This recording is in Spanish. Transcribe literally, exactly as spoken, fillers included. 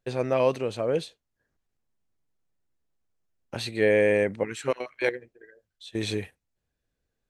les han dado otro, ¿sabes? Así que por eso había que... Sí, sí.